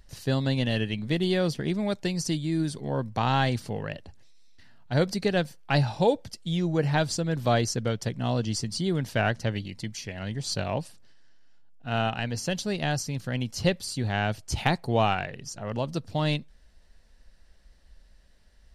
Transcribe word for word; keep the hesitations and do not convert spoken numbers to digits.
filming and editing videos, or even what things to use or buy for it. I hoped you could have. I hoped you would have some advice about technology, since you, in fact, have a YouTube channel yourself. Uh, I'm essentially asking for any tips you have tech-wise. I would love to point